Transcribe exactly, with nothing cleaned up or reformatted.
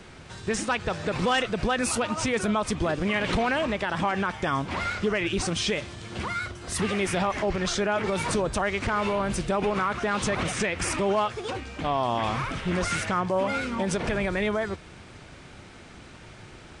This is like the, the blood the blood and sweat and tears of Melty Blood. When you're in a corner and they got a hard knockdown, you're ready to eat some shit. Suika needs to help open this shit up. He goes into a target combo, into double knockdown, Tekken six. Go up. Oh, he misses his combo. Ends up killing him anyway.